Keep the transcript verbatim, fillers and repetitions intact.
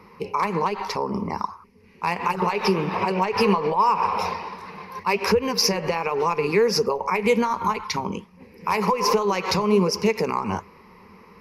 I like Tony now. I, I like him. I like him a lot. I couldn't have said that a lot of years ago. I did not like Tony. I always felt like Tony was picking on it.